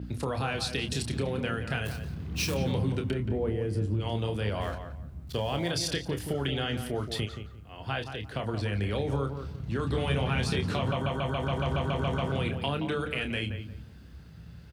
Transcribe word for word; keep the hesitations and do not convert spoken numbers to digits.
for Ohio State, just to go in there and kind of show them who the big boy is, as we all know they are. So I'm going to stick with forty-nine fourteen. Ohio State covers and the over. You're going Ohio State cover, going under, and they